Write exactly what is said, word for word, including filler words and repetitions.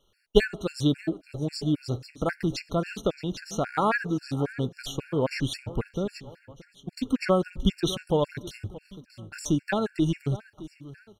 quero trazer alguns livros aqui para criticar justamente essa área do desenvolvimento pessoal. Eu acho isso importante. O que, que o Jordan Peterson coloca aqui? Aceitar a terrível